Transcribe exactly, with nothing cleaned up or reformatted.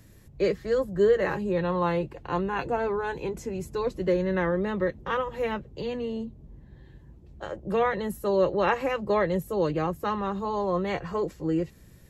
it feels good out here. And I'm like, I'm not going to run into these stores today. And then I remembered I don't have any uh, gardening soil. Well, I have gardening soil. Y'all saw my haul on that, hopefully. If